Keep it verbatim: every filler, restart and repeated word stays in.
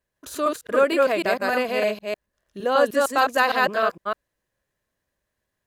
Ready खेळटात मरे हे. लज दिवपाक जाय हांकां.